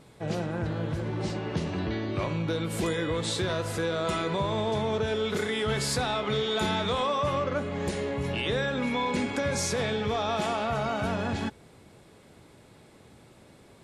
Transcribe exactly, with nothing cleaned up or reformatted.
Donde el fuego se hace amor, el río es hablador y el monte selva.